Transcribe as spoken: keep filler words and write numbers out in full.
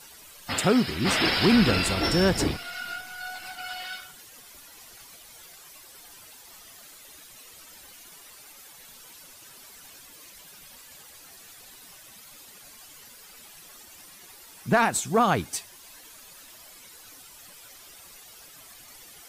Toby's windows are dirty. That's right.